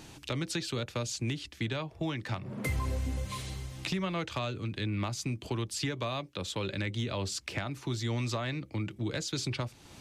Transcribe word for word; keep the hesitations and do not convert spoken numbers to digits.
damit sich so etwas nicht wiederholen kann. Klimaneutral und in Massen produzierbar, das soll Energie aus Kernfusion sein und U S-Wissenschaftler